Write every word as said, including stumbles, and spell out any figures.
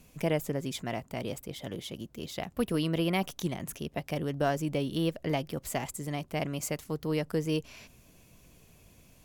keresztül az ismeretterjesztés elősegítése. Potyó Imrének kilenc képe került be az idei év legjobb száztizenegy természetfotója közé,